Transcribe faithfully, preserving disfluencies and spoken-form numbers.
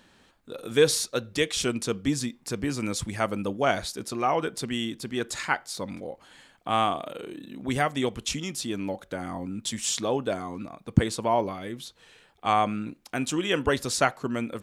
this addiction to busy to business we have in the West, it's allowed it to be to be attacked somewhat. Uh, we have the opportunity in lockdown to slow down the pace of our lives um, and to really embrace the sacrament of